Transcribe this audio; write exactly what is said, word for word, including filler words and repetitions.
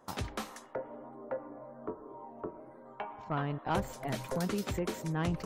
Find us at twenty-six ninety